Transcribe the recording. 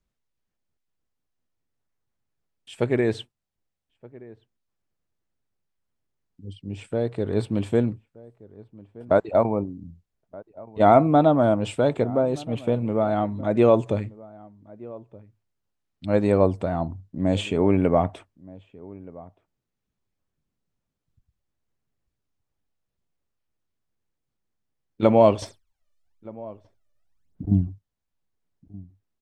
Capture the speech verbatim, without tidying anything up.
مش فاكر اسم. مش مش فاكر اسم الفيلم. ادي اول. يا عم انا ما مش فاكر بقى اسم الفيلم بقى يا عم، ادي غلطة اهي. ادي غلطة يا عم، ماشي قول اللي بعده. لا مؤاخذة. مم.